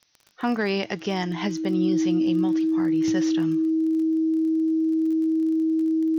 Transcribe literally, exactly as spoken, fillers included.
Hungary, again, has been using a multi-party system.